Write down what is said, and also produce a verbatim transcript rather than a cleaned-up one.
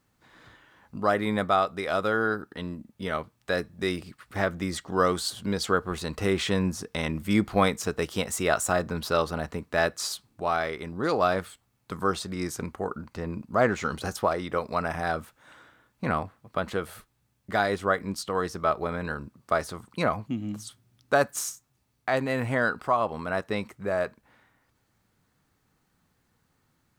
writing about the other, and, you know, that they have these gross misrepresentations and viewpoints that they can't see outside themselves. And I think that's why in real life, diversity is important in writers' rooms. That's why you don't want to have, you know, a bunch of guys writing stories about women or vice versa. You know, mm-hmm. that's an inherent problem. And I think that